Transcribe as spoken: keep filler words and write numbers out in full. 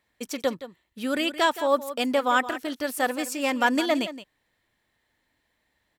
ിച്ചിട്ടും Eureka Forbes എന്റെ water filter service ചെയ്യാൻ വന്നില്ലെന്നേ.